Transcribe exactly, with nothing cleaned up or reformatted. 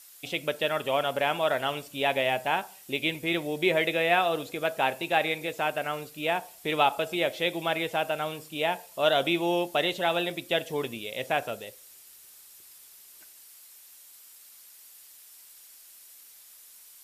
अभिषेक बच्चन और John Abraham और announce किया गया था, लेकिन फिर वो भी हट गया और उसके बाद कार्तिक आर्यन के साथ अनाउंस किया, फिर वापस ही अक्षय कुमार के साथ अनाउंस किया और अभी वो परेश रावल ने पिक्चर छोड़ दी है, ऐसा सब है।